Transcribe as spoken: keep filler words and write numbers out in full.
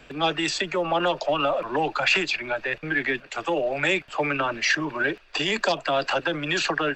ngadi sikyo mana khona lo kashi chiringa de mirge todo ome chomina ne shubure di kapta thada Minnesota